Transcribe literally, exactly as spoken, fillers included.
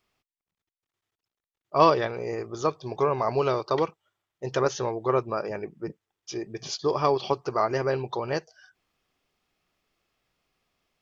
اه يعني بالظبط المكرونه معموله يعتبر. انت بس ما مجرد ما يعني بت بتسلقها وتحط بقى عليها باقي المكونات.